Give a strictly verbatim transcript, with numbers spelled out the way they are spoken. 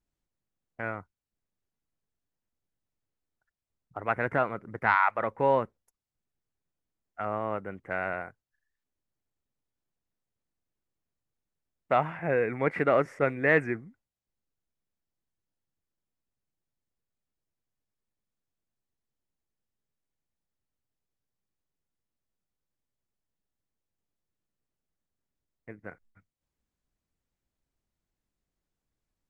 اه. أربعة تلاتة بتاع بركات. اه ده انت. صح، الماتش ده اصلا لازم. إيه ده؟